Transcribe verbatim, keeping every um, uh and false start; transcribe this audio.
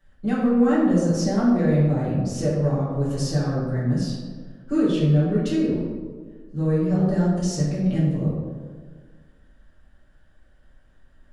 Number one doesn't sound very inviting, said Rob with a sour grimace. Who is your number two? Lloyd held out the second envelope.